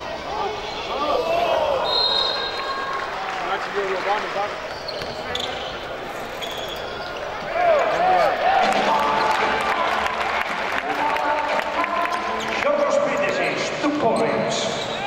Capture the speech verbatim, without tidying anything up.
Grzegorz Petersen, two points.